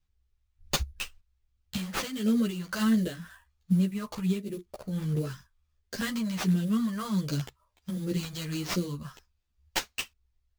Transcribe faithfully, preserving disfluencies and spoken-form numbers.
Ensenene omuri Uganda n'ebyokurya ebirikukundwa kandi nizimanywa munonga omu rurenge rw'eizooba.